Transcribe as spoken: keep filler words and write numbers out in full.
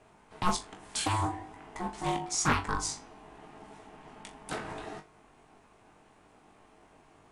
as two complete cycles.